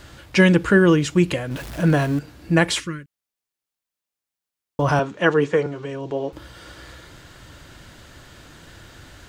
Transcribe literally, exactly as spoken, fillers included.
during the pre-release weekend, and then next Friday we'll have everything available